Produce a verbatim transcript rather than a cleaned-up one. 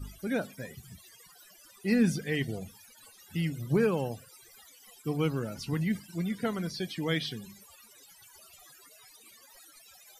Look at that faith. Is able. He will deliver us. When you when you come in a situation